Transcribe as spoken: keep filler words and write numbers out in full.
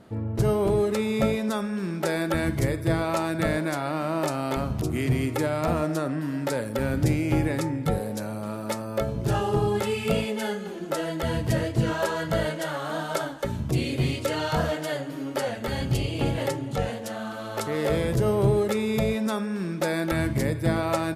Gauri Nandana Gajanana ഗിരിജാനന്ദന Niranjana Gauri Nandana Gajanana ഗിരിജാനന്ദന Niranjana ഹേ Gauri Nandana Gajanana